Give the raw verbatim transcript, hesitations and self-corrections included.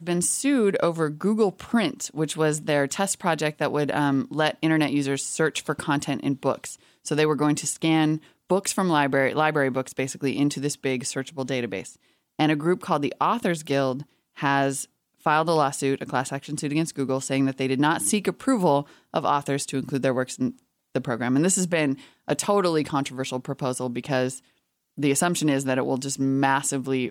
been sued over Google Print, which was their test project that would um, let internet users search for content in books. So they were going to scan books from library, library books basically into this big searchable database. And a group called the Authors Guild has filed a lawsuit, a class action suit against Google, saying that they did not seek approval of authors to include their works in the program. And this has been a totally controversial proposal because the assumption is that it will just massively